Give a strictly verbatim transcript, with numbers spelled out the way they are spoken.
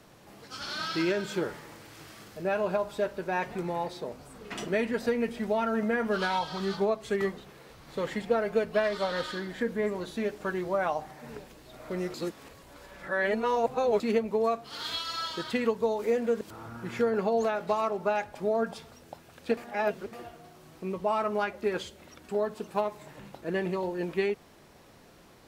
the insert. And that'll help set the vacuum also. The major thing that you want to remember now when you go up, so you, so she's got a good bag on her, so you should be able to see it pretty well. When you, and now oh, see him go up, the teat will go into the, be sure and hold that bottle back towards, tip from the bottom like this, towards the pump, and then he'll engage.